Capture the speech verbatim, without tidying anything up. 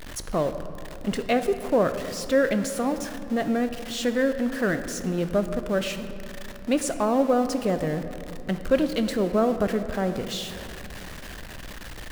its pulp. Into every quart, stir in salt, nutmeg, sugar, and currants in the above proportion. Mix all well together and put it into a well-buttered pie dish.